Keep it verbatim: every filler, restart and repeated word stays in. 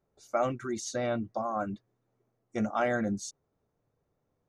foundry sand bond in iron and